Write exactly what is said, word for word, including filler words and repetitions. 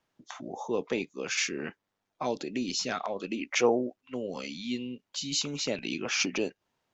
普赫贝格是奥地利下奥地利州诺因基兴县的一个市镇。